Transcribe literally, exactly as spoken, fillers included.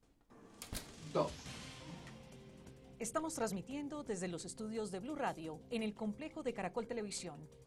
dos. Estamos transmitiendo desde los estudios de Blue Radio en el complejo de Caracol Televisión.